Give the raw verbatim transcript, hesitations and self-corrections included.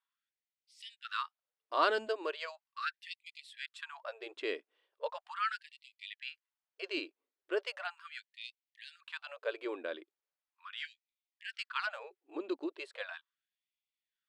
సంపద, ఆనందం మరియు ఆధ్యాత్మిక స్వేచ్ఛను అందించే ఒక పురాణ కథతో కలిపి, ఇది ప్రతి గ్రంథం యొక్క ప్రాముఖ్యతను కలిగి ఉండాలి మరియు ప్రతి కళను ముందుకు తీసుకెళ్లాలి.